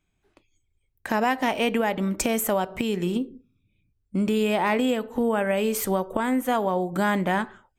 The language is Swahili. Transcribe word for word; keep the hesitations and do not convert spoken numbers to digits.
Kabaka Edward Mutesa wa pili ndiye aliyekuwa rais wa kwanza wa Uganda